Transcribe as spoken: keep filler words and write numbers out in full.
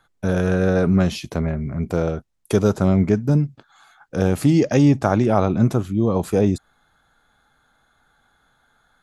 آه ماشي تمام. انت كده تمام جدا. آه في اي تعليق على الانترفيو او في اي